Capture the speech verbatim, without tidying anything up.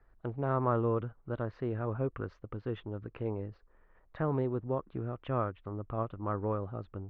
And now, my lord, that I see how hopeless the position of the king is, tell me with what you are charged on the part of my royal husband.